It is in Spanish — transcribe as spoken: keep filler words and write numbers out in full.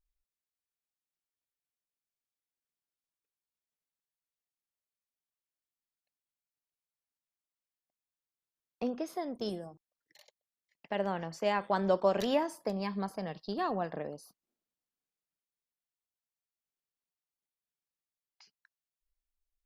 ¿En qué sentido? Perdón, o sea, cuando corrías tenías más energía o al revés.